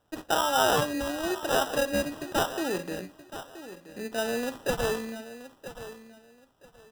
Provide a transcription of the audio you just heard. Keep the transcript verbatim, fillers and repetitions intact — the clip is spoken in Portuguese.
Tá lá no entrar pra verificar tudo. Então eu não sei.